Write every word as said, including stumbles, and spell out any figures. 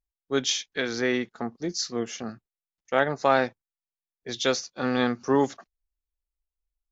which is a complete solution. Dragonfly is just an improved